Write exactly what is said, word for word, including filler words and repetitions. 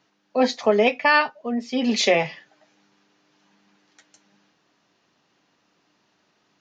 Ostroleka und Siedlce.